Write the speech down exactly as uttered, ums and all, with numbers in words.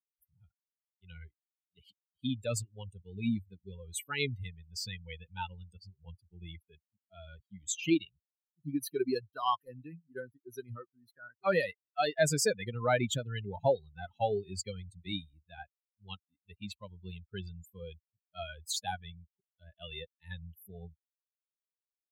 you know, he, he doesn't want to believe that Willow's framed him in the same way that Madeline doesn't want to believe that uh, Hugh's cheating. You think it's going to be a dark ending? You don't think there's any hope for these characters? Oh, yeah. I, as I said, they're going to ride each other into a hole, and that hole is going to be that one that he's probably in prison for uh, stabbing uh, Elliot and for